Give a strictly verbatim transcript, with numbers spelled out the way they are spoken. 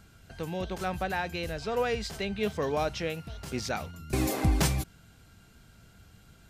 Tumutok lang palagi, and as always, thank you for watching. Peace out.